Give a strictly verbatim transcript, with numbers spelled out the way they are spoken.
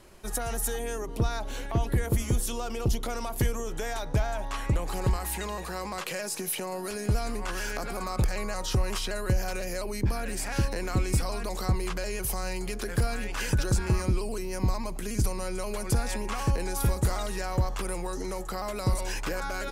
It's time to sit here and reply. I don't care if you used to love me, don't you come to my funeral the day I die. Don't come to my funeral, cry my casket if you don't really love me. I put my pain out, you ain't share it, how the hell we buddies? And all these hoes don't call me bae if I ain't get the cutty. Dress me in Louis and mama, please don't let no one touch me. And this fuck all y'all, I put in work, no call outs. Get back.